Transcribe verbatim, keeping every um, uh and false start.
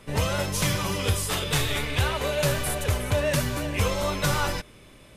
Weren't you listening? Now it's too late. You're not